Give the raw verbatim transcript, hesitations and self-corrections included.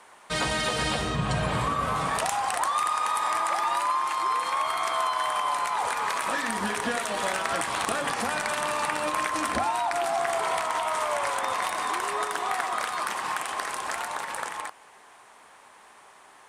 Ladies and gentlemen, the Sound Power!